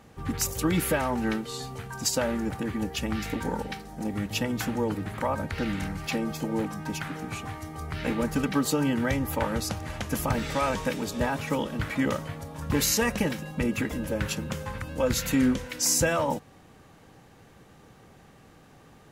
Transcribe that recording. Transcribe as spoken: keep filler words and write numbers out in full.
It's three founders deciding that they're going to change the world. And they're going to change the world in product, and they're going to change the world in distribution. They went to the Brazilian rainforest to find product that was natural and pure. Their second major invention was to sell